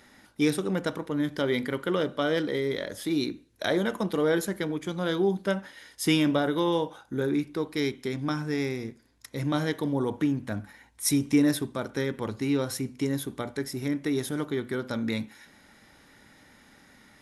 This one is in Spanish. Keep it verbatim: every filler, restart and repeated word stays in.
Y eso que me está proponiendo está bien. Creo que lo de pádel, eh, sí, hay una controversia que a muchos no les gustan. Sin embargo, lo he visto que, que es más de, es más de cómo lo pintan. Sí tiene su parte deportiva, sí tiene su parte exigente y eso es lo que yo quiero también.